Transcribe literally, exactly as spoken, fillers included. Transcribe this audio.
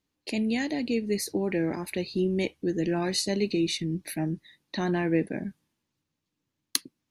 Kenyatta gave this order after he met with a large delegation from Tana River.